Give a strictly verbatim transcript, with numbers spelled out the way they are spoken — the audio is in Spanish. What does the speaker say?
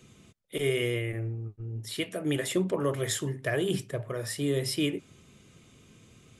eh, cierta admiración por lo resultadista, por así decir,